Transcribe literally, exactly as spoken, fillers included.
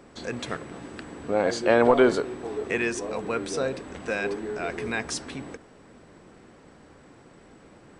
internal. Nice. And what is it? It is a website that uh, connects people.